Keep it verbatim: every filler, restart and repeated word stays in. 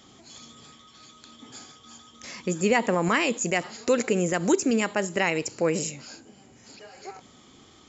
С девятого мая тебя только не забудь меня поздравить позже.